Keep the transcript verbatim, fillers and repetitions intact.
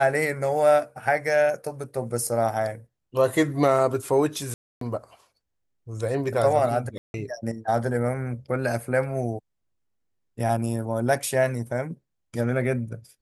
عليه ان هو حاجه توب التوب الصراحه يعني. واكيد ما بتفوتش الزعيم بقى، الزعيم بتاع طبعا زمان. عادل إمام، يعني عادل امام كل افلامه يعني ما اقولكش يعني فاهم، جميله جدا.